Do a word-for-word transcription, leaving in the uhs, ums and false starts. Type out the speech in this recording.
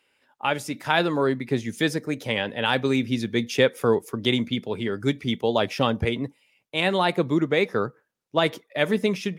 Obviously, Kyler Murray, because you physically can, and I believe he's a big chip for, for getting people here, good people like Sean Payton and like a Budda Baker. Like, everything should